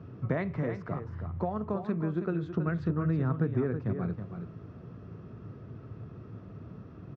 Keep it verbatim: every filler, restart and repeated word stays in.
bank है इसका, कौन कौन से म्यूजिकल इंस्ट्रूमेंट्स इन्होंने यहाँ पे दे रखे हैं हमारे